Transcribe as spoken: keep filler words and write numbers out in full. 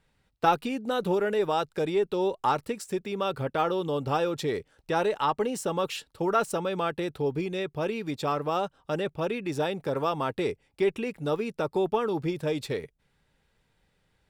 તાકીદના ધોરણે વાત કરીએ તો, આર્થિક સ્થિતિમાં ઘટાડો નોંધાયો છે ત્યારે આપણી સમક્ષ થોડા સમય માટે થોભીને ફરી વિચારવા અને ફરી ડિઝાઇન કરવા માટે કેટલીક નવી તકો પણ ઊભી થઈ છે.